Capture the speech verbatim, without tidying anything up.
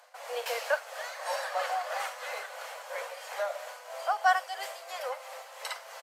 Hindi ganito? Oh, parang ganun din yan, oh.